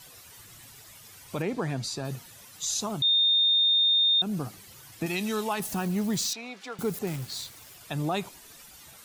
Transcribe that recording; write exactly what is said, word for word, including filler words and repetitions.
But Abraham said, son, remember that in your lifetime you received your good things, and like